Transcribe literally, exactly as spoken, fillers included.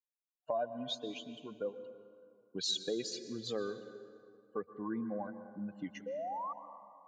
Five new stations were built, with space reserved for three more in the future.